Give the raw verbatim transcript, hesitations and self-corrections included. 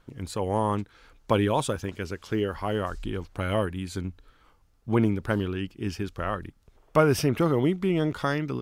and so on. But he also, I think, has a clear hierarchy of priorities, and winning the Premier League is his priority. By the same token, are we being unkind